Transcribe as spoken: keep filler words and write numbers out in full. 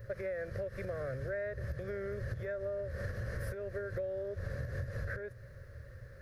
Again, Pokemon red, blue, yellow, silver, gold, crystal.